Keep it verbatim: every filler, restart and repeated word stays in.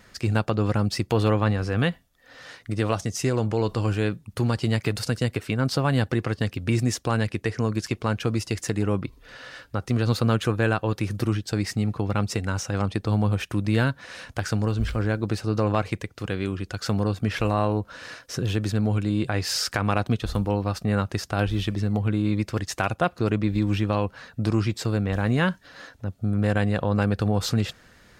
nápadov v rámci pozorovania Zeme, kde vlastne cieľom bolo toho, že tu máte nejaké, dostanete nejaké financovanie a pripravte nejaký biznis plán, nejaký technologický plán, čo by ste chceli robiť. No tým, že som sa naučil veľa o tých družicových snímkov v rámci NASA, v rámci toho môjho štúdia, tak som rozmýšľal, že ako by sa to dalo v architektúre využiť. Tak som rozmýšľal, že by sme mohli aj s kamarátmi, čo som bol vlastne na tej stáži, že by sme mohli vytvoriť startup, ktorý by využíval družicové merania, merania o najmä tomu o slnečnom